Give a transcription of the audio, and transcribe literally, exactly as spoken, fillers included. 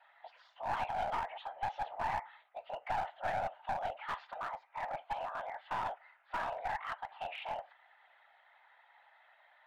slightly larger. So this is where you can go through, fully customize everything on your phone from your application.